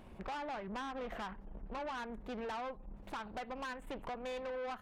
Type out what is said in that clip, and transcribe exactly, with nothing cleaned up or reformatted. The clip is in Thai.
ก็อร่อยมากเลยค่ะเมื่อวานกินแล้วสั่งไปประมาณสิบกว่าเมนู